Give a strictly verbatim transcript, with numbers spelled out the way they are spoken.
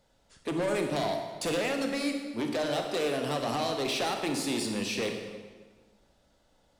Good morning, Paul. Today on The Beat, we've got an update on how the holiday shopping season is shaping.